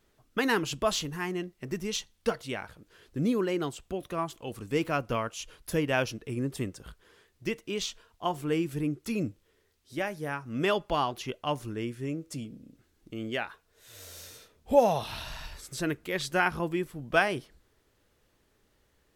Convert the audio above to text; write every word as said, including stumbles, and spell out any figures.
Mijn naam is Sebastian Heijnen en dit is Dartjagen, de nieuwe Nederlandse podcast over het W K Darts tweeduizend eenentwintig. Dit is aflevering tien. Ja, ja, mijlpaaltje aflevering tien. En ja, oh, dan zijn de kerstdagen alweer voorbij.